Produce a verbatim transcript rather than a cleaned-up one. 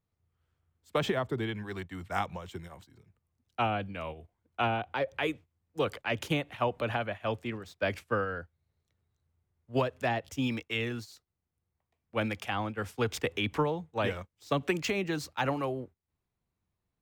Especially after they didn't really do that much in the offseason. Uh, no. Uh, I, I look, I can't help but have a healthy respect for what that team is when the calendar flips to April. Like, yeah. something changes. I don't know